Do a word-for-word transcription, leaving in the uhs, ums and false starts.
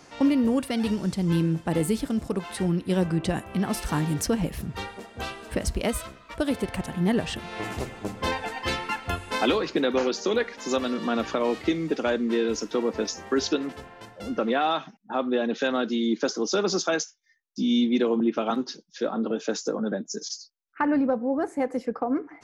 um den notwendigen Unternehmen bei der sicheren Produktion ihrer Güter in Australien zu helfen. Für S B S berichtet Katharina Lösche. Hallo, ich bin der Boris Zolek. Zusammen mit meiner Frau Kim betreiben wir das Oktoberfest Brisbane. Unterm Jahr haben wir eine Firma, die Festival Services heißt, die wiederum Lieferant für andere Feste und Events ist. Hallo lieber Boris, herzlich willkommen.